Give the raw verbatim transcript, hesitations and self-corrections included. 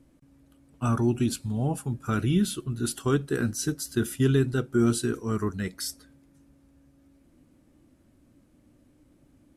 Arrondissement von Paris und ist heute ein Sitz der Vierländer-Börse Euronext.